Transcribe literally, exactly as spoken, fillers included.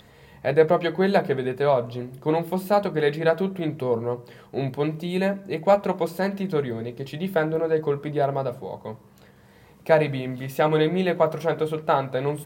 Ed è proprio quella che vedete oggi, con un fossato che le gira tutto intorno, un pontile e quattro possenti torioni che ci difendono dai colpi di arma da fuoco. Cari bimbi, siamo nel millequattrocentosettanta e non